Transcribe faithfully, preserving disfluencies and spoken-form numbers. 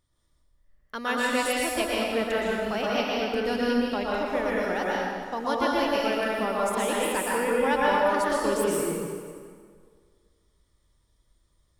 আমাৰ শ্ৰেষ্ঠ টেকন'ক্ৰেটৰ বিষয়ে এক প্ৰতিবেদন তথ্য প্ৰেৰণ কৰাত খঙতে মই এগৰাকী কৰ্মচাৰীক চাকৰিৰ পৰা বৰ্খাস্ত কৰিছিলোঁ।